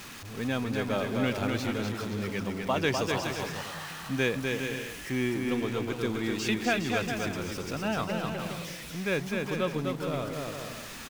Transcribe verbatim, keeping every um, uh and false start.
왜냐하면 제가 오늘 다루시려는 그분에게 너무 빠져 있어서. 근데, 근데 그 이런 거죠. 그때 우리 실패한 육아 특집을 했었잖아요. 근데 좀 보다 보니까